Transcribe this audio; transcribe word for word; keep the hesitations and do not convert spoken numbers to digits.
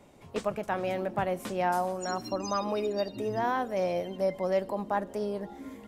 y porque también me parecía una forma muy divertida de, de poder compartir